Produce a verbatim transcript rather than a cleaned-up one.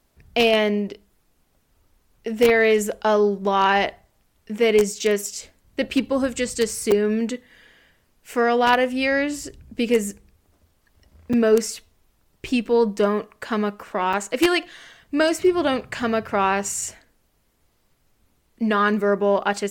And there is a lot that is just, that people have just assumed for a lot of years, because most people don't come across, I feel like most people don't come across nonverbal autistic